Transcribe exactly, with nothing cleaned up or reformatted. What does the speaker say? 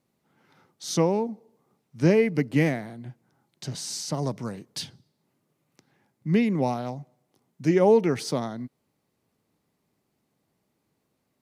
So they began to celebrate. Meanwhile, the older son